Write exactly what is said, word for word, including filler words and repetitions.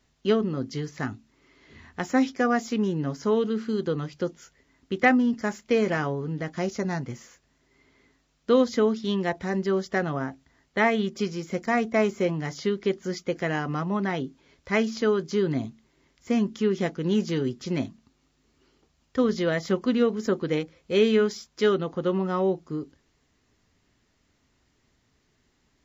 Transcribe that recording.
よんのじゅうさん。旭川市民のソウルフードの一つ、ビタミンカステーラーを生んだ会社なんです。同商品が誕生したのは、第一次世界大戦が終結してから間もない大正じゅうねん、せんきゅうひゃくにじゅういちねん。当時は食料不足で栄養失調の子供が多く、